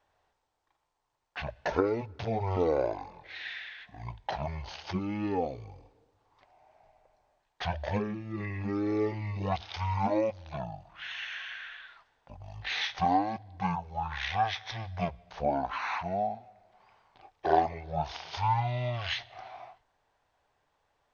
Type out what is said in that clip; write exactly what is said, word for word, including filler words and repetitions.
compromise and conform to go along with the others, but instead they resisted the pressure and refused